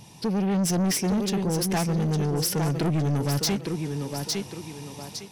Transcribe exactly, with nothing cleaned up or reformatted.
Да вървим замислено, че го оставяме на милостта на други виновачи,